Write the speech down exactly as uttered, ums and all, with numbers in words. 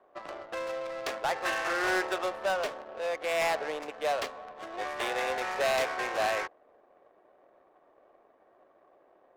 Like the birds of a feather, they're gathering together and feeling exactly like